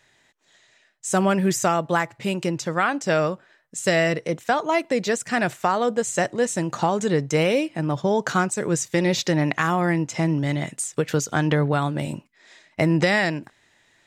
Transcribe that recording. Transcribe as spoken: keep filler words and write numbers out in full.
Someone who saw Blackpink in Toronto said it felt like they just kind of followed the set list and called it a day, and the whole concert was finished in an hour and ten minutes, which was underwhelming. And then